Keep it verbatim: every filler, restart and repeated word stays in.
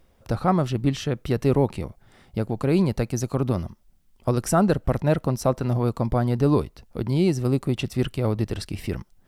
птахами вже більше п'яти років, як в Україні, так і за кордоном. Олександр – партнер консалтингової компанії Deloitte, однієї з великої четвірки аудиторських фірм.